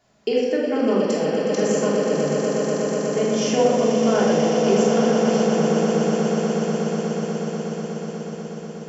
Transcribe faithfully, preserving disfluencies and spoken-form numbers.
If the promoter does something, then short of murder is unthinkable.